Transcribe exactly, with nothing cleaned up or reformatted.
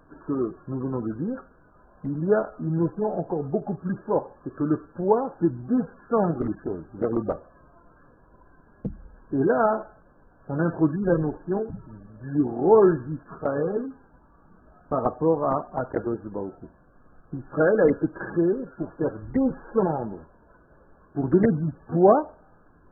ce que nous venons de dire, il y a une notion encore beaucoup plus forte, c'est que le poids fait descendre les choses vers le bas. Et là, on introduit la notion du rôle d'Israël par rapport à Akadosh Baruch Hu. Israël a été créé pour faire descendre, pour donner du poids